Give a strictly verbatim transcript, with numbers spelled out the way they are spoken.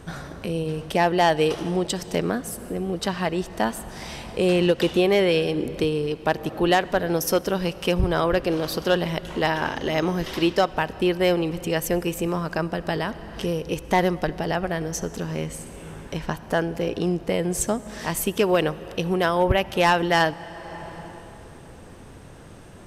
eh, que habla de muchos temas, de muchas aristas. Eh, lo que tiene de, de particular para nosotros es que es una obra que nosotros la, la, la hemos escrito a partir de una investigación que hicimos acá en Palpalá, que estar en Palpalá para nosotros es, es bastante intenso. Así que bueno, es una obra que habla